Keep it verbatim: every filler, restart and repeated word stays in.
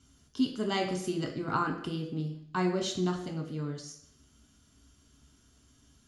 Keep the legacy that your aunt gave me. I wish nothing of yours.